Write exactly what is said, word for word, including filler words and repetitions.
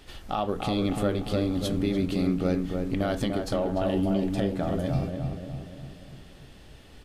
Albert King and Freddie King and some B B King, but you know, I think it's all my unique take on it.